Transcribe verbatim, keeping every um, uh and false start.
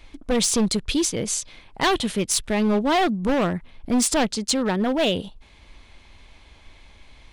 Bursting to pieces, out of it sprang a wild boar and started to run away.